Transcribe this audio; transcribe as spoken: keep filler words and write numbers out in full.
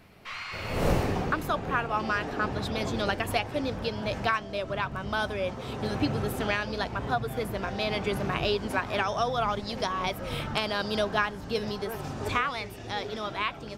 I'm so proud of all my accomplishments. You know, like I said, I couldn't have gotten there without my mother and, you know, the people that surround me, like my publicists and my managers and my agents, and I owe it all to you guys. And, um, you know, God has given me this talent, uh, you know, of acting.